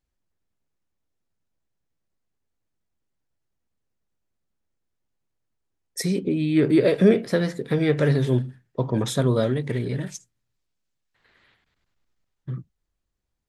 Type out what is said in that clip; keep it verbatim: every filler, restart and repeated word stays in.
Sí, y yo, yo- a mí, ¿sabes qué? A mí me parece es un poco más saludable, ¿creyeras?